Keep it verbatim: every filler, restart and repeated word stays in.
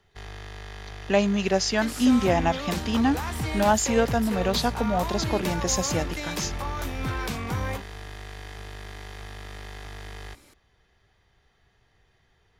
La inmigración india en Argentina no ha sido tan numerosa como otras corrientes asiáticas.